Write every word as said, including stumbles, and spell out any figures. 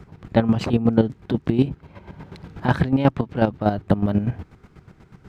dan masih menutupi. Akhirnya beberapa teman